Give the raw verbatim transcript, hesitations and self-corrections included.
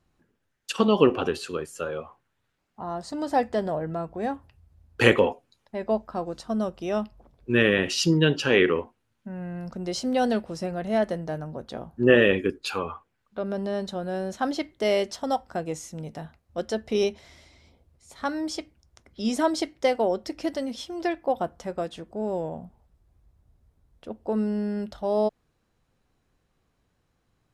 천억을 받을 수가 있어요. 아, 스무 살 때는 얼마고요? 백억. 백억하고 천억이요? 네, 십 년 차이로. 음, 근데 십 년을 고생을 해야 된다는 거죠. 네, 그쵸. 그러면은 저는 삼십 대 천억 하겠습니다. 어차피 삼십, 이십, 삼십 대가 어떻게든 힘들 것 같아가지고 조금 더